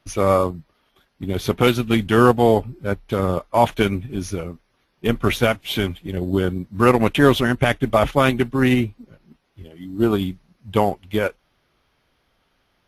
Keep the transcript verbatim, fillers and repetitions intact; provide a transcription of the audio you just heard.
uh, you know, supposedly durable, that uh, often is a imperception. You know, when brittle materials are impacted by flying debris, you know, you really don't get